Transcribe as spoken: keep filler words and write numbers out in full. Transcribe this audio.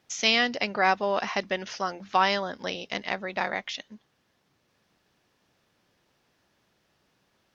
Sand and gravel had been flung violently in every direction.